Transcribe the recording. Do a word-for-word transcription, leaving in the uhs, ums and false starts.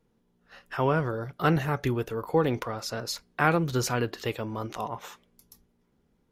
However, unhappy with the recording process, Adams decided to take a month off.